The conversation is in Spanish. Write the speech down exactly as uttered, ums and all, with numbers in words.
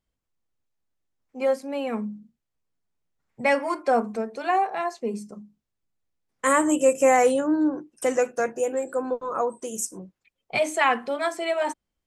Dios mío. The Good Doctor, ¿tú la has visto? Ah, de que, que hay un, que el doctor tiene como autismo. Exacto, una serie bastante